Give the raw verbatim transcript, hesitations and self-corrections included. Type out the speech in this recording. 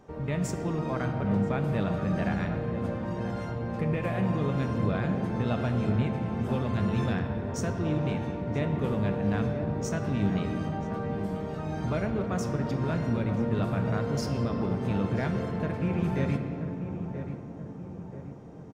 dan sepuluh orang penumpang dalam kendaraan. Kendaraan golongan dua, delapan unit, golongan lima, satu unit, dan golongan enam, satu unit. Barang lepas berjumlah dua ribu delapan ratus lima puluh kilogram, terdiri dari